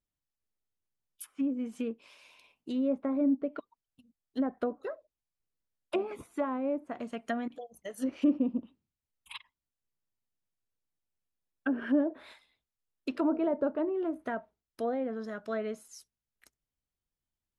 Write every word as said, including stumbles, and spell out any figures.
Sí, sí, sí. Y esta gente como que la toca. Esa, esa, exactamente esa, sí. Ajá. Y como que la tocan y les da poderes, o sea, poderes